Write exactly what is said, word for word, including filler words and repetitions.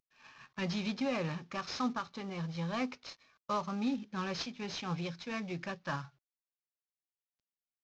Individuel, car sans partenaire direct, hormis dans la situation virtuelle du kata.